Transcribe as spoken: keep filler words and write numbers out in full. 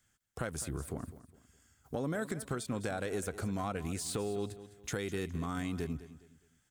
Privacy reform. While Americans' personal data is a commodity sold, traded, mined, and